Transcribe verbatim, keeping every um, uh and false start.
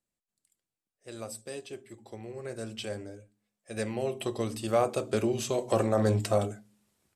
È la specie più comune del genere ed è molto coltivata per uso ornamentale.